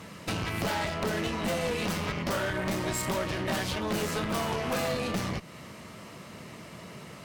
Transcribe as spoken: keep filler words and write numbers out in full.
Flag burning day, burning the scourge of nationalism away.